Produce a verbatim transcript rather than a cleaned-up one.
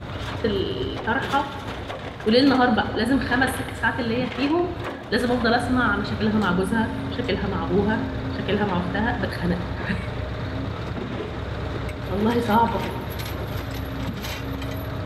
في الطرحه، وليل نهار بقى لازم خمس ست ساعات اللي هي فيهم لازم افضل اسمع مشاكلها مع جوزها، مشاكلها مع ابوها، مشاكلها مع اختها، بتخنق. والله صعبه.